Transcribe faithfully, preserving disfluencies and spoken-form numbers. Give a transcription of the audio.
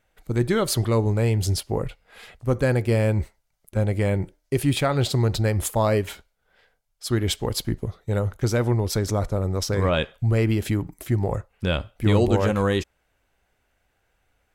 But they do have some global names in sport. But then again, then again, if you challenge someone to name five Swedish sports people, you know, because everyone will say Zlatan and they'll say right. maybe a few few more. Yeah, the older Borg. generation.